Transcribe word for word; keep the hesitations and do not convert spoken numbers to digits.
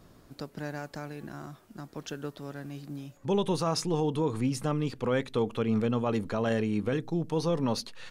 To prerátali na, na počet otvorených dní. Bolo to zásluhou dvoch významných projektov, ktorým venovali v galérii veľkú pozornosť.